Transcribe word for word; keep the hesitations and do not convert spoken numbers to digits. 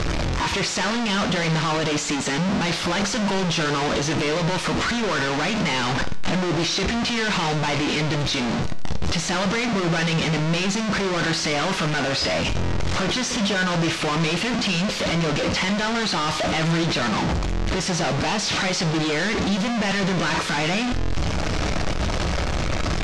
After selling out during the holiday season, my Flecks of Gold journal is available for pre-order right now and will be shipping to your home by the end of June. To celebrate, we're running an amazing pre-order sale for Mother's Day. Purchase the journal before May fifteenth and you'll get ten dollars off every journal. This is our best price of the year, even better than Black Friday.